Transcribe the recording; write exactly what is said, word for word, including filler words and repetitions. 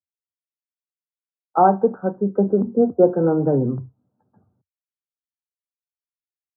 Artık hakikatin pek yakınındayım.